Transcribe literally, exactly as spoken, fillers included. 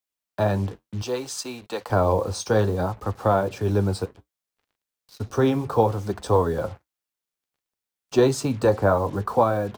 and J C Decal Australia Proprietary Limited. Supreme Court of Victoria. J C Decal required